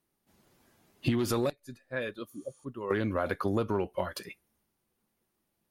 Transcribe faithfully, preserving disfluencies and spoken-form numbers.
He was elected head of the Ecuadorian Radical Liberal Party.